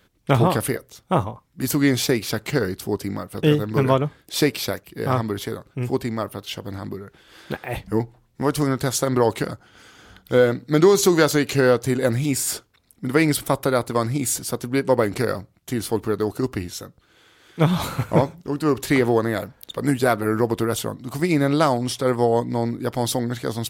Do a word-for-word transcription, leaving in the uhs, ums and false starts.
Jaha. På kaféet. Jaha. Vi tog in Shake Shack-kö i två timmar för att I, äta en burgare. Shake Shack, eh, hamburgerkedjan. Mm. Två timmar för att köpa en hamburgare. Nej. Jo, vi var tvungna att testa en bra kö. Eh, men då stod vi alltså i kö till en hiss. Men det var ingen som fattade att det var en hiss, så att det var bara en kö tills folk började åka upp i hissen. Ja, då åkte vi upp tre våningar. Så bara, nu jävlar är det robot och restaurang. Då kom vi in i en lounge där det var någon japansk sångerska som